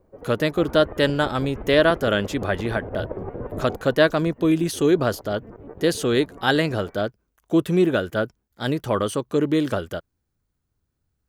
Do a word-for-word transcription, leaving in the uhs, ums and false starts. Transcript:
खतें करतात तेन्ना आमी तेरा तरांची भाजी हाडटात. खतखत्याक आमी पयलीं सोय भाजतात, ते सोयेक आलें घालतात, कोथमीर घालतात, आनी थोडोसो करबेल घालतात.